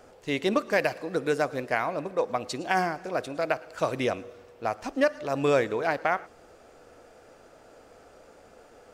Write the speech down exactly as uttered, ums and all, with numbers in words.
thì cái mức cài đặt cũng được đưa ra khuyến cáo là mức độ bằng chứng A, tức là chúng ta đặt khởi điểm là thấp nhất là mười đối iPad.